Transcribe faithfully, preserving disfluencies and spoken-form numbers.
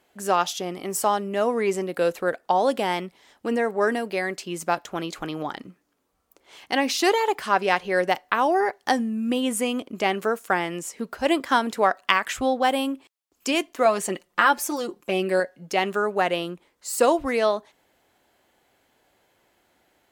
exhaustion and saw no reason to go through it all again when there were no guarantees about twenty twenty-one. And I should add a caveat here that our amazing Denver friends who couldn't come to our actual wedding did throw us an absolute banger Denver wedding, so real.